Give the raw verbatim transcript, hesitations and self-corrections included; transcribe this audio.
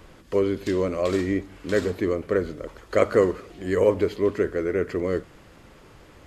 pozitivan, ali i negativan predznak. Kakav je ovdje slučaj kada je reč o moje